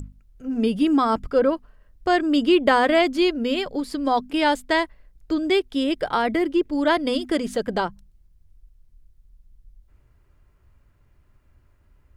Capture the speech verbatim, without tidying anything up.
मिगी माफ करो, पर मिगी डर ऐ जे में उस मौके आस्तै तुं'दे केक आर्डर गी पूरा नेईं करी सकदा।